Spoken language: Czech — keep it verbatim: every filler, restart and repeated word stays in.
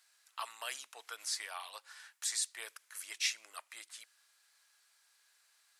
a mají potenciál přispět k většímu napětí.